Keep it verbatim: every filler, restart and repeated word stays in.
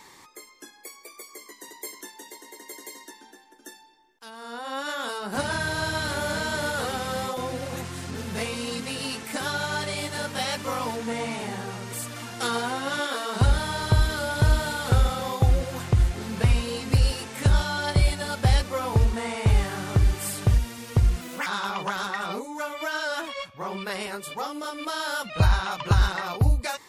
Romance, rum, blah, blah, ooh, got